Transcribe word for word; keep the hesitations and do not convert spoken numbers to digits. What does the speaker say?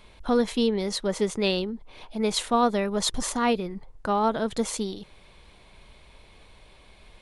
Polyphemus was his name, and his father was Poseidon, god of the sea.